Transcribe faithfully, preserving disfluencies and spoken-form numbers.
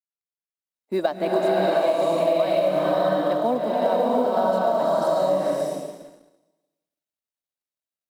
Hyvä teko ja kolkuttaa